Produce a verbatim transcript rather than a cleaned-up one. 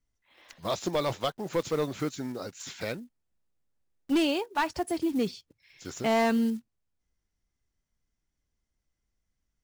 Warst du mal auf Wacken vor zweitausendvierzehn als Fan? Nee, war ich tatsächlich nicht. Siehst du? Ähm,